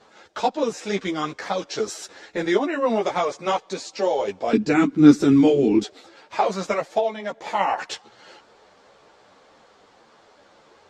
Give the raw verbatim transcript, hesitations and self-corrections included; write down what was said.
Couples sleeping on couches in the only room of the house not destroyed by dampness and mold. Houses that are falling apart.